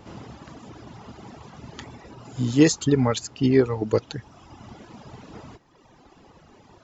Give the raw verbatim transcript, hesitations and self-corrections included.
есть ли морские роботы